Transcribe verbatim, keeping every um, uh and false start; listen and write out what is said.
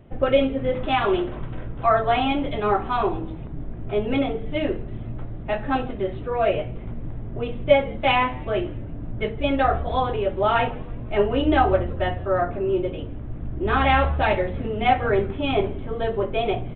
put into this county, our land and our homes, and men in suits have come to destroy it. We steadfastly defend our quality of life, and we know what is best for our community, not outsiders who never intend to live within it.